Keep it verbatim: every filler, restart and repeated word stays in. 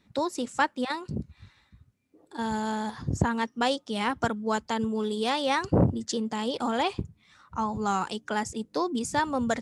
itu sifat yang uh, sangat baik ya, perbuatan mulia yang dicintai oleh Allah. Ikhlas itu bisa member,